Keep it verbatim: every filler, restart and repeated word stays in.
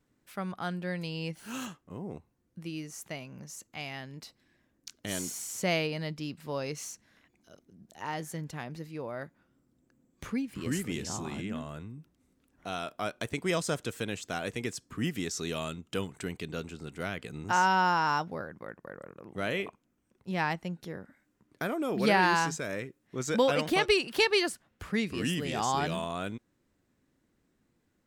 from underneath oh. these things and, and say in a deep voice, uh, as in times of yore, previously, previously on... on Uh, I, I think we also have to finish that. I think it's previously on Don't Drink in Dungeons and Dragons. Ah, word, word, word, word. Right? Yeah, I think you're... I don't know. What yeah. I used to say? Was it... Well, it can't, fu- be, it can't be just previously, previously on. on.